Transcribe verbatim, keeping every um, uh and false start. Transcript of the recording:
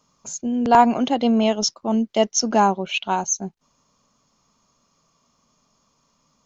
lagen unter dem Meeresgrund der Tsugaru-Straße.